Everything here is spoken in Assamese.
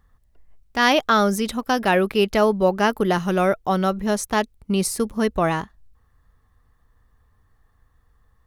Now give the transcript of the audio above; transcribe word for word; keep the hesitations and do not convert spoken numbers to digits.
তাই আঁউজি থকা গাৰুকেইটাও বগা কোলাহলৰ অনভ্যস্তাত নিশ্চুপ হৈ পৰা